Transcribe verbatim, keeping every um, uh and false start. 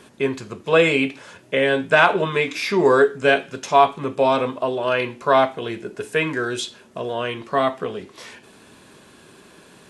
into the blade, and that will make sure that the top and the bottom align properly, that the fingers align properly.